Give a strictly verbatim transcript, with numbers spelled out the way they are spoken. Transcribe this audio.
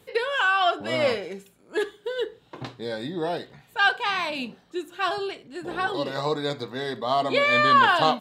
Doing all of this. Yeah, you right. It's okay. Just hold it. Just hold oh, it. Oh, they hold it at the very bottom yeah. and then the top.